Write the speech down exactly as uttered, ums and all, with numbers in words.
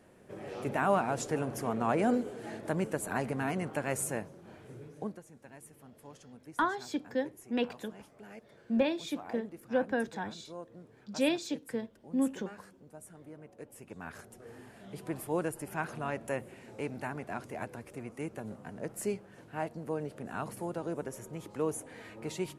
die Dauerausstellung zu erneuern, damit das Allgemeininteresse und das Interesse von Forschung und Wissenschaft A şıkkı mektup, B şıkkı röportaj, C şıkkı nutuk. Was haben wir mit Ötzi gemacht? Ich bin froh, dass die Fachleute eben damit auch die Attraktivität an, an Ötzi halten wollen. Ich bin auch froh darüber, dass es nicht bloß Geschichten